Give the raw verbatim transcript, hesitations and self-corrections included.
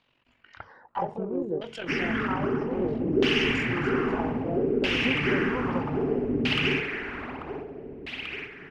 As a result of their high energy, species are very particular.